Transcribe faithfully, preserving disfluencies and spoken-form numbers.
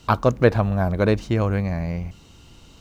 อ่ะก็ไปทำงานก็ได้เที่ยวด้วยไง